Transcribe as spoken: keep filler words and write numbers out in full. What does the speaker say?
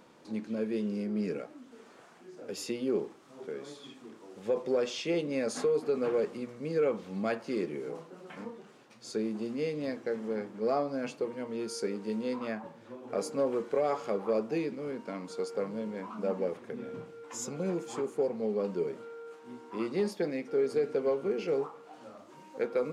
возникновение мира, осию, то есть воплощение созданного им мира в материю. Соединение, как бы, главное, что в нем есть соединение основы праха, воды, ну и там с остальными добавками. Смыл всю форму водой. И единственный, кто из этого выжил, это